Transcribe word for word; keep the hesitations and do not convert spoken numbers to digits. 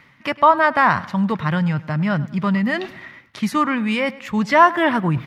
꽤 뻔하다 정도 발언이었다면 이번에는 기소를 위해 조작을 하고 있다.